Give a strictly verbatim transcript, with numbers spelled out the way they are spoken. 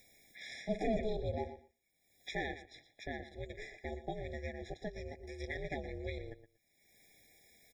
Incredibile. Certo, certo, quindi è un po' una sorta di, di dinamica win-win.